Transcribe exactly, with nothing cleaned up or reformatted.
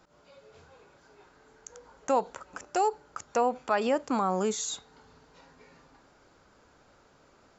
топ кто кто поет малыш